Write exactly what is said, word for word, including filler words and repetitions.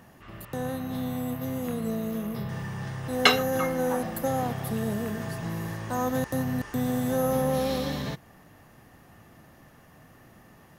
I'm in New York.